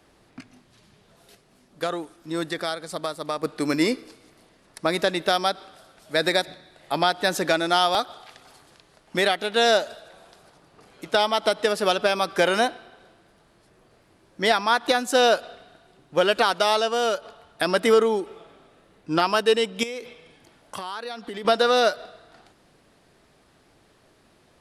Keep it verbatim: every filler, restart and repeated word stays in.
ගරු නියෝජ්‍ය කාරක සභා සභාපතිතුමනි මම හිතන්නේ ඉතාමත් වැදගත් අමාත්‍යාංශ ගණනාවක් මේ රටට ඉතාමත් අත්‍යවශ්‍ය බලපෑමක් කරන මේ අමාත්‍යාංශ වලට අදාළව ඇමතිවරු නම දෙනෙක්ගේ කාර්යයන් පිළිබඳව